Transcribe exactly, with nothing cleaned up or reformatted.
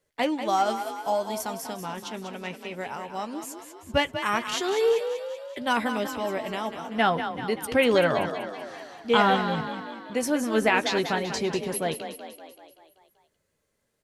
I love all these songs so much and one of my favorite albums, but actually not her most well-written album. No, it's pretty literal. Yeah. Um, this was was actually funny too because like